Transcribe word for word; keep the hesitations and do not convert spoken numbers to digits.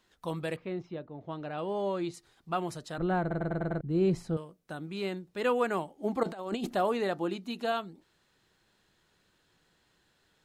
convergencia con Juan Grabois, vamos a charlar de eso también. Pero bueno, un protagonista hoy de la política